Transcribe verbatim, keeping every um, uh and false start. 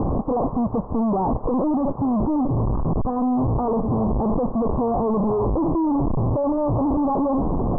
selection system works in order to give um, our listeners a bit of a clear overview. If you don't know anything about your